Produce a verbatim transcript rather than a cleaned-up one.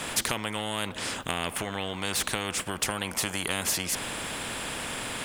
coming on, uh, former Ole Miss coach returning to the S E C.